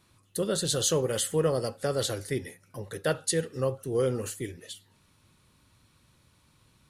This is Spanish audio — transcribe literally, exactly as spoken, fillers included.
Todas esas obras fueron adaptadas al cine, aunque Thatcher no actuó en los filmes.